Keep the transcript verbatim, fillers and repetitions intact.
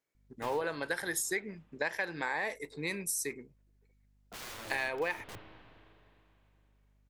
ان هو لما دخل السجن دخل معاه اتنين السجن. آه واحد